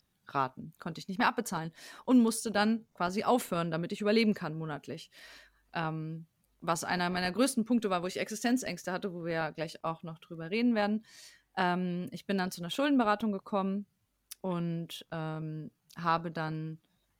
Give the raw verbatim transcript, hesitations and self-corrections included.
Raten. Konnte ich nicht mehr abbezahlen und musste dann quasi aufhören, damit ich überleben kann monatlich. Ähm, was einer meiner größten Punkte war, wo ich Existenzängste hatte, wo wir ja gleich auch noch drüber reden werden. Ähm, ich bin dann zu einer Schuldenberatung gekommen und ähm, habe dann